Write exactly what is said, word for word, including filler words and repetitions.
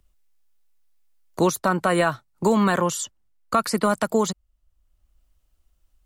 Kustantaja Gummerus kaksituhattakuusi